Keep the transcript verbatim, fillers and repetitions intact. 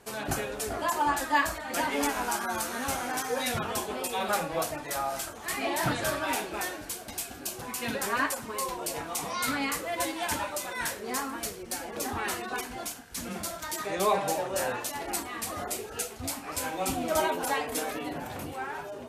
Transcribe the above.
Enggak kalau enggak, enggak punya kalau anak buat dia. Sama ya. Ya. Ya.